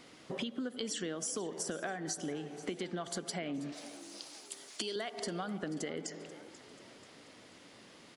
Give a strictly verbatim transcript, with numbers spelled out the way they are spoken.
The people of Israel sought so earnestly, they did not obtain. The elect among them did.